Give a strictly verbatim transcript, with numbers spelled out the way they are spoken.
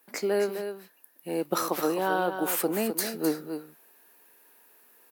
לב בחוויה גופנית